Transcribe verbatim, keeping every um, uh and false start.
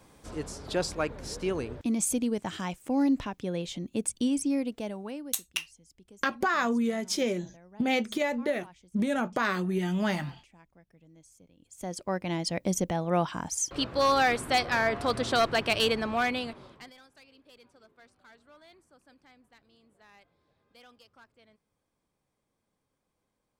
It's just like stealing. In a city with a high foreign population, it's easier to get away with abuses because apa we are chill. Med kiade bina pa we angwen. Track record in this city, says organizer Isabel Rojas. People are set are told to show up like at eight in the morning, and they don't start getting paid until the first cars roll in. So sometimes that means that they don't get clocked in. And